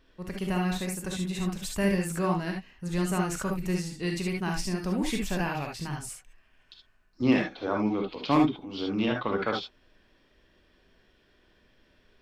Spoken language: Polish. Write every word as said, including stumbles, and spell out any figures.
Bo takie dane sześćset osiemdziesiąt cztery zgony związane z COVID dziewiętnaście, no to musi przerażać nas. Nie, to ja mówię od początku, że mnie jako lekarz